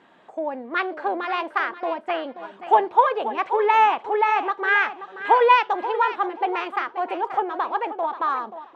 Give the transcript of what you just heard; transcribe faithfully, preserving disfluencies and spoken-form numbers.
คุณมันคือแมลงสาบตัวจริงคุณพูดอย่างเงี้ยทุเรศทุเรศมากๆทุเรศตรงที่ว่าพอมันเป็นแมลงสาบตัวจริงแล้วคุณมาบอกว่าเป็นตัวปลอม